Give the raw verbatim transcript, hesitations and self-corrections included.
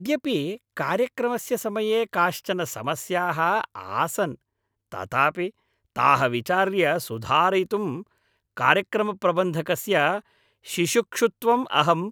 यद्यपि कार्यक्रमस्य समये काश्चन समस्याः आसन् तथापि ताः विचार्य सुधारयितुं कार्यक्रमप्रबन्धकस्य शिशुक्षुत्वम् अहं